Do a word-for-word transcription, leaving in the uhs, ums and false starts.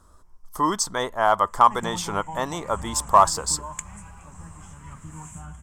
Foods may have a combination of any of these processes.